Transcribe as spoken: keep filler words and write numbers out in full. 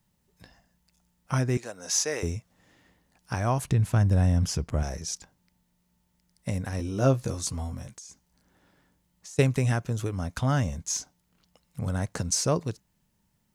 are they going to say? I often find that I am surprised. And I love those moments. Same thing happens with my clients. When I consult with